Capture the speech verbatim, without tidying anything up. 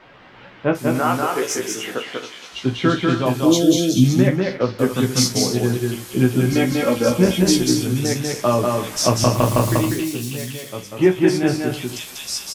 That's not, not the fixity church. The church is a whole mix of different people. It is, it is a mix of ethnicity, it is a mix of, of, of, of, of, of, of giftedness.